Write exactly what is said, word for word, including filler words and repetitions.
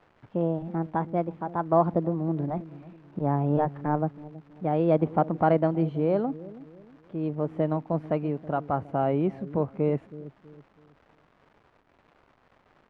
Porque a Antártida é de fato a borda do mundo, né? E aí acaba. E aí é de fato um paredão de gelo que você não consegue ultrapassar isso porque